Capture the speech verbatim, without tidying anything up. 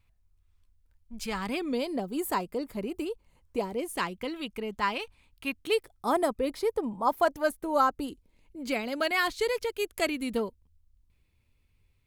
જ્યારે મેં નવી સાયકલ ખરીદી ત્યારે સાયકલ વિક્રેતાએ કેટલીક અનપેક્ષિત મફત વસ્તુઓ આપી, જેણે મને આશ્ચર્યચકિત કરી દીધો.